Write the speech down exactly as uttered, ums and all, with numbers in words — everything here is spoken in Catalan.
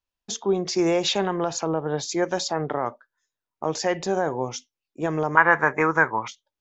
coincideixen amb la celebració de Sant Roc, el setze d'agost, i amb la Mare de Déu d'Agost.